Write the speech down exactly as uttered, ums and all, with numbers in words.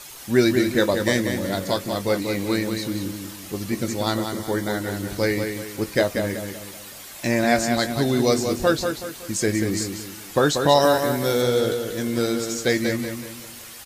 really didn't care about the game anymore. And I talked to my buddy Ian Williams, who was a defensive lineman for the forty-niners and played with Kaepernick, and I asked him like who he was as a person. He said he was first car in the in the stadium,